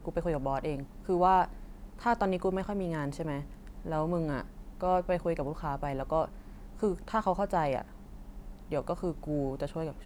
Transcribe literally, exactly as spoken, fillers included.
กูไปคุยกับบอสเองคือว่าถ้าตอนนี้กูไม่ค่อยมีงานใช่ไหมแล้วมึงอ่ะก็ไปคุยกับลูกค้าไปแล้วก็คือถ้าเขาเข้าใจอ่ะเดี๋ยวก็คือกูจะช่วยกับ